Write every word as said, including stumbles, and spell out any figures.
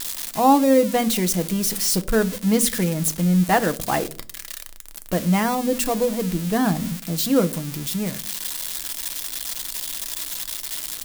All their adventures had these superb miscreants been in better plight. But now the trouble had begun, as you are going to hear.